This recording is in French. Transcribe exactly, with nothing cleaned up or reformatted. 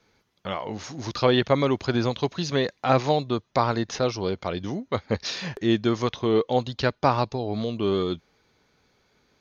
Alors, vous vous travaillez pas mal auprès des entreprises, mais avant de parler de ça, je voudrais parler de vous et de votre handicap par rapport au monde, heu